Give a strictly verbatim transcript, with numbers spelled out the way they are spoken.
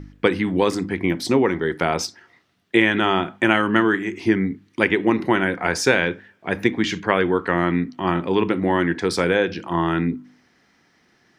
but he wasn't picking up snowboarding very fast. And uh, and I remember him, like at one point I, I said, I think we should probably work on on a little bit more on your toe side edge on